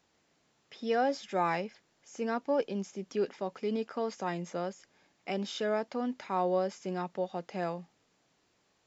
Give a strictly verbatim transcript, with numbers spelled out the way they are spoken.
Peirce Drive Singapore Institute for Clinical Sciences and Sheraton Towers Singapore Hotel